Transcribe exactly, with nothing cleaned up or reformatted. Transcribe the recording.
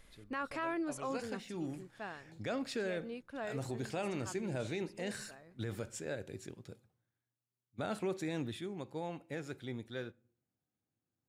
Now, Karen was old enough to be confirmed. גם כשאנחנו בכלל מנסים להבין איך לבצע את היצירות האלה. באך לא ציין בשום מקום איזה כלי מקלדת